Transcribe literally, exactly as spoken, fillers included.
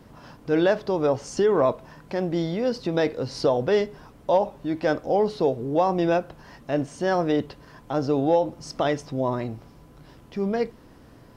The leftover syrup can be used to make a sorbet, or you can also warm it up and serve it as a warm spiced wine. To make